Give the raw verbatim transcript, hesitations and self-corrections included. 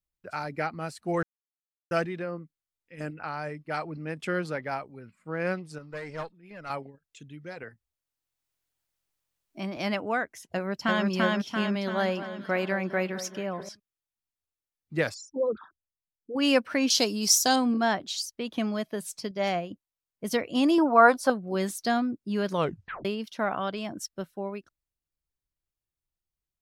I got my scores, studied them, and I got with mentors, I got with friends, and they helped me, and I worked to do better. And and it works. Over time, Over you time, accumulate time, time, greater and greater skills. Yes. Well, we appreciate you so much speaking with us today. Is there any words of wisdom you would like to leave to our audience before we